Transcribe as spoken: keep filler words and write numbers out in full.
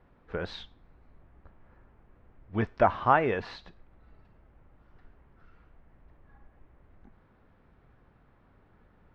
with the highest